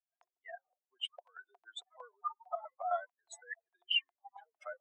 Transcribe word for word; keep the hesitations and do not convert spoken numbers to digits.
Yeah. Which part? There's a part where the five is the issue between five